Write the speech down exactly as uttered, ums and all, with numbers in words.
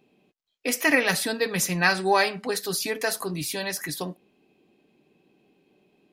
Esta relación de mecenazgo ha impuesto ciertas condiciones que son